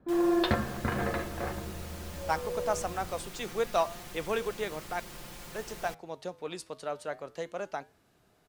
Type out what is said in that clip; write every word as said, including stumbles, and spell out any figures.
कथा सामना आसूची हुए तो एभली गोटे घटना पुलिस पचराउचरा कर